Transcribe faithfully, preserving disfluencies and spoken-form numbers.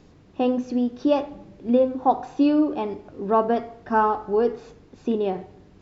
Heng Swee Keat Lim Hock Siew and Robet Carr Woods Senior